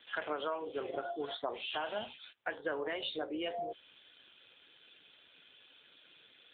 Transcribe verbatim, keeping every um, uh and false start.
que resolgui el recurs d'alçada exhaureix la via